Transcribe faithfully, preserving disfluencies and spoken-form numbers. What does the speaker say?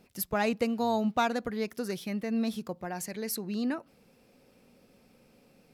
Entonces, por ahí tengo un par de proyectos de gente en México para hacerle su vino.